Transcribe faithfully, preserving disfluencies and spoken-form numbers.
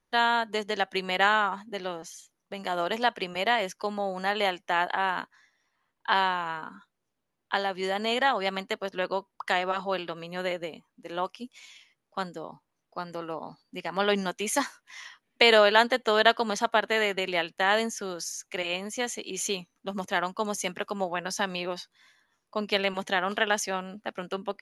la- desde la primera de los Vengadores, la primera es como una lealtad a, a, a la Viuda Negra. Obviamente, pues luego cae bajo el dominio de, de, de Loki cuando, cuando lo, digamos, lo hipnotiza. Pero él ante todo era como esa parte de, de lealtad en sus creencias y sí, los mostraron como siempre como buenos amigos, con quien le mostraron relación de pronto un poco